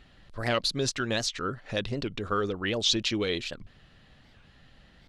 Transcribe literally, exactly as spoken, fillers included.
Perhaps Mister Nestor had hinted to her the real situation.